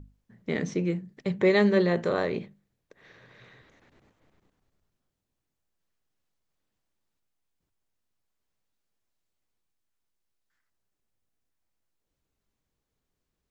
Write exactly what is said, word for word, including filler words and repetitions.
Eh, Así que esperándola todavía.